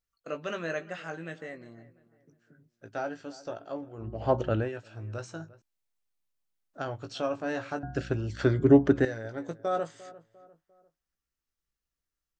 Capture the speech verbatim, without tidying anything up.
ربنا ما يرجعها علينا تاني يعني. انت عارف يا اسطى، اول محاضره ليا في هندسه انا ما كنتش اعرف اي حد في ال... في الجروب بتاعي. انا كنت اعرف